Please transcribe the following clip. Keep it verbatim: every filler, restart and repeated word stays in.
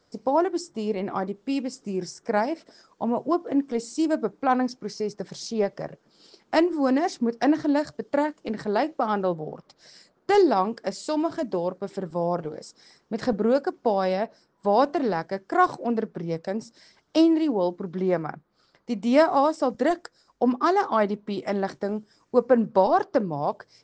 munisipale bestuur en I D P-bestuur skryf om 'n oop inklusiewe beplanningsproses te verseker. Inwoners moet ingelig, betrek en gelyk behandel word. Te lank is sommige dorpe verwaarloos, met gebroke paaie, waterlekke, kragonderbrekings en rioolprobleme. Die D A sal druk om alle I D P-inligting openbaar te maak